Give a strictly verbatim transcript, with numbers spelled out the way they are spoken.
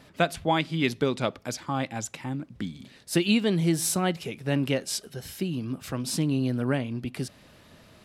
That's why he is built up as high as can be. So even his sidekick then gets the theme from Singing in the Rain, because